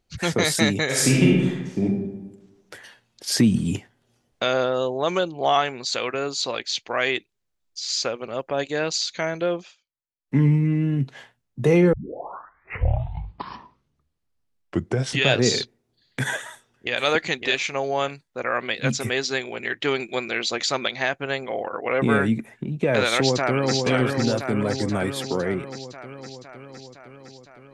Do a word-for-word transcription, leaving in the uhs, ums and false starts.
So C. Sí, sí. C. Uh, lemon lime sodas, so like Sprite, Seven Up, I guess, kind of. Mm, there, but that's about Yes. it. Yeah, another Yeah. conditional one that are ama that's You, amazing when you're doing when there's like something happening or yeah, whatever, you you got and a then the rest of short the time throw it's or there's nothing like a nice spray.